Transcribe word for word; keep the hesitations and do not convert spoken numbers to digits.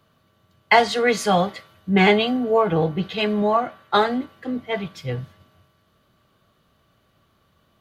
As a result, Manning Wardle became more uncompetitive.